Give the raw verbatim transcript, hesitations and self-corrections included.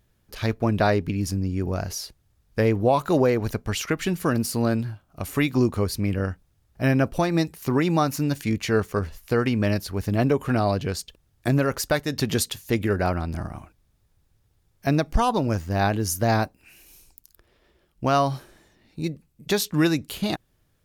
type one diabetes in the U S. They walk away with a prescription for insulin, a free glucose meter, and an appointment three months in the future for thirty minutes with an endocrinologist, and they're expected to just figure it out on their own. And the problem with that is that, well, you just really can't.